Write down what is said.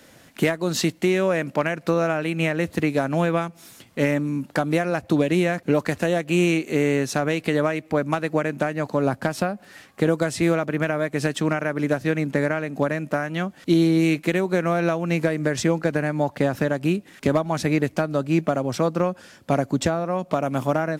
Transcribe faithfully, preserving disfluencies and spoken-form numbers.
que ha consistido en poner toda la línea eléctrica nueva, en cambiar las tuberías. Los que estáis aquí eh, sabéis que lleváis pues más de cuarenta años con las casas. Creo que ha sido la primera vez que se ha hecho una rehabilitación integral en cuarenta años y creo que no es la única inversión que tenemos que hacer aquí, que vamos a seguir estando aquí para vosotros, para escucharos, para mejorar